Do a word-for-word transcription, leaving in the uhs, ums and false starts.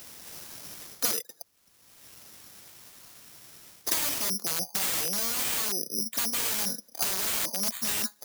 对，他是不会，因为这边呃，我老公他